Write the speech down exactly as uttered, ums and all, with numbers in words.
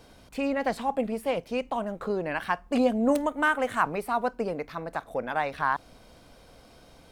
ที่น่าจะชอบเป็นพิเศษที่ตอนกลางคืนเนี่ยนะคะเตียงนุ่มมากๆเลยค่ะไม่ทราบว่าเตียงเนี่ยทำมาจากขนอะไรคะ